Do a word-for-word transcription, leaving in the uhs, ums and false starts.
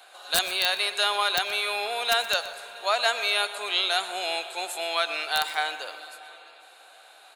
لم يلد ولم يولد ولم يكن له كفوا أحد.